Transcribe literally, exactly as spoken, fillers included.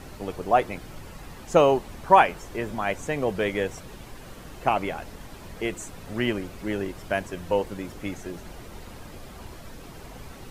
the Liquid Lightning. So price is my single biggest caveat. It's really, really expensive, both of these pieces.